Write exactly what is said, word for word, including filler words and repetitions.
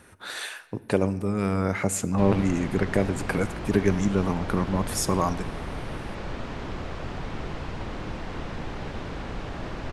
والكلام ده. حاسس ان هو بي- بيرجع لي ذكريات كتيرة جميلة لما كنا بنقعد في الصالة عندنا.